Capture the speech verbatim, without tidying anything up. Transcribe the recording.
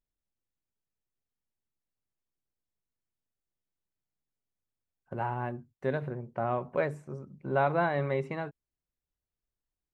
La, yo lo he presentado, pues, la verdad, en medicina,